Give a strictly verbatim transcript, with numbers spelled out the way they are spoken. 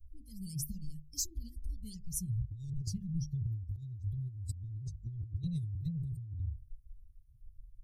Crónicas de la historia es un relato de la casera. La casera busca por internet drogas, balas y lo que tiene de moderno.